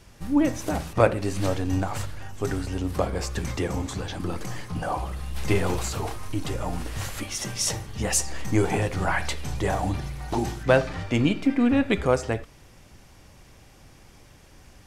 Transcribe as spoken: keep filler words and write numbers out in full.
weird stuff. But it is not enough for those little buggers to eat their own flesh and blood. No, they also eat their own feces. Yes, you heard right, their own poop. Well, they need to do that because, like,